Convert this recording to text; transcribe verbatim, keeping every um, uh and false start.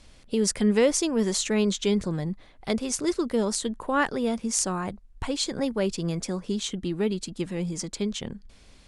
He was conversing with a strange gentleman, and his little girl stood quietly at his side, patiently waiting until he should be ready to give her his attention.